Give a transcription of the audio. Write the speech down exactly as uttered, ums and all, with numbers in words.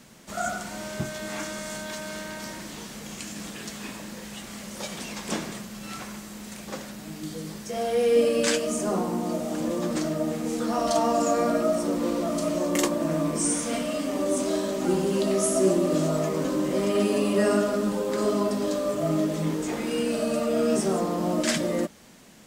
Days on cards or saints, we see all made of gold and dreams of